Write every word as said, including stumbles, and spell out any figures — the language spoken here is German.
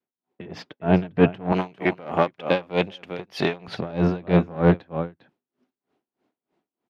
Ist eine Betonung überhaupt erwünscht beziehungsweise gewollt?